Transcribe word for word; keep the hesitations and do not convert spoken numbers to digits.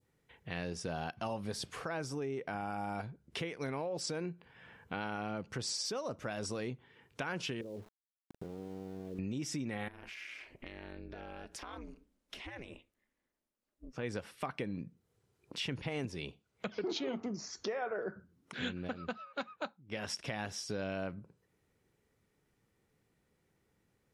as uh, Elvis Presley, uh, Caitlin Olsen, uh, Priscilla Presley, Don Cheadle, uh, Niecy Nash, and uh, Tom Kenny plays a fucking chimpanzee. A chimp scatter. And then guest cast uh,